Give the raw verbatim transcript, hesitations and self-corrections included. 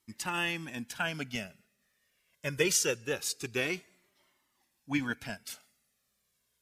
time and time again. And they said this, today, we repent.